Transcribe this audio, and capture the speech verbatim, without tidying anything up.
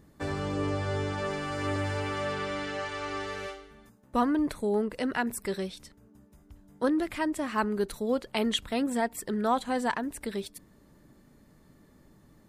Bombendrohung im Amtsgericht. Unbekannte haben gedroht, einen Sprengsatz im Nordhäuser Amtsgericht